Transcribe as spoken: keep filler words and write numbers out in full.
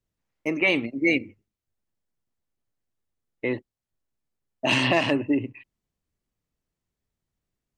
Endgame, Endgame. Es- sí.